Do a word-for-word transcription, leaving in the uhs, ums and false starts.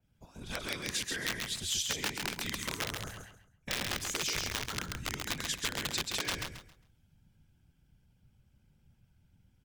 having an experience that's just taking with you forever. And with Fish Walker, you can experience it too.